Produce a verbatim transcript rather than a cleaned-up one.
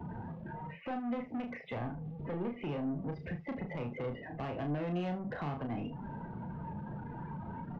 From this mixture, the lithium was precipitated by ammonium carbonate.